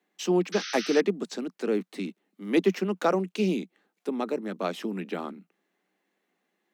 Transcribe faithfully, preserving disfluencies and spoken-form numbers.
سوٗنٛچ مےٚ اکہِ لٹہِ بہٕ ژھٕنہٕ ترٲوتھٕے، مےٚ تہِ چھُنہٕ کرُن کِہیٖنۍ تہٕ مگر مےٚ باسیوو نہٕ جان۔